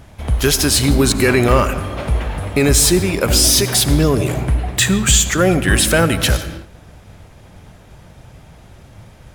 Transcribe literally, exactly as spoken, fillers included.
Just as he was getting on, in a city of six million, two strangers found each other.